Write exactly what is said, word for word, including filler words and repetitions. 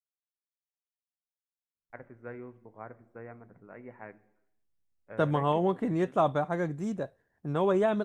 عارف ازاي يصبغ، عارف ازاي يعمل اي حاجه. آه، طب ما هو لكن ممكن يطلع بحاجة جديدة، ان هو يعمل